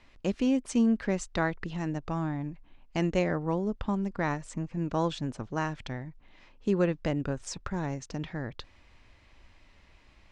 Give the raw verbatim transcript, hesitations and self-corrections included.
If he had seen Chris dart behind the barn, and there roll upon the grass in convulsions of laughter, he would have been both surprised and hurt.